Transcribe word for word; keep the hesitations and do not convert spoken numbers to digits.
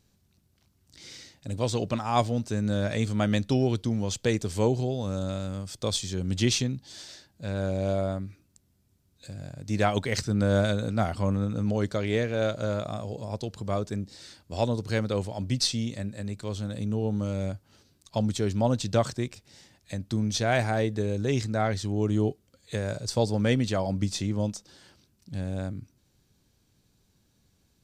En ik was er op een avond en uh, een van mijn mentoren toen was Peter Vogel, uh, een fantastische magician. Uh, Uh, die daar ook echt een, uh, nou, gewoon een, een mooie carrière uh, had opgebouwd. En we hadden het op een gegeven moment over ambitie. En, en ik was een enorm uh, ambitieus mannetje, dacht ik. En toen zei hij de legendarische woorden, joh, uh, het valt wel mee met jouw ambitie. Want uh,